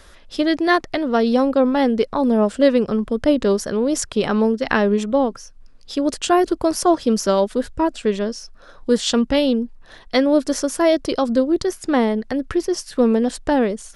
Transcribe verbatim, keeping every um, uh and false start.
He did not envy younger men the honor of living on potatoes and whiskey among the Irish bogs. He would try to console himself with partridges, with champagne, and with the society of the wittiest men and prettiest women of Paris.